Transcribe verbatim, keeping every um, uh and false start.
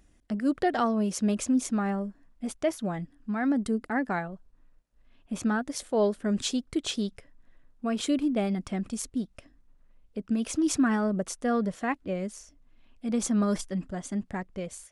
A group that always makes me smile is this one, Marmaduke Argyle. His mouth is full from cheek to cheek. Why should he then attempt to speak? It makes me smile, but still the fact is, it is a most unpleasant practice.